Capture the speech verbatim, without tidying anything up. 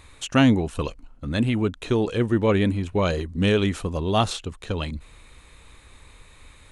strangle Philip, and then he would kill everybody in his way merely for the lust of killing.